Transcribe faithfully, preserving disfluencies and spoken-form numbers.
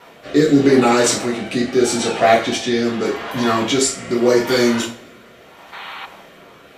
It would be nice if we could keep this as a practice gym, but you know, just the way things